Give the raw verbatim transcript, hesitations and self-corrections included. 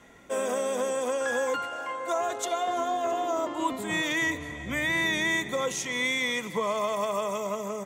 Kachaputsi mi gashirva